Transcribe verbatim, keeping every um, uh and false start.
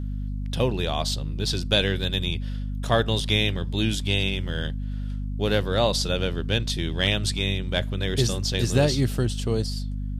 totally awesome. This is better than any Cardinals game or Blues game or whatever else that I've ever been to. Rams game back when they were is, still in Saint Louis. Is that your first choice?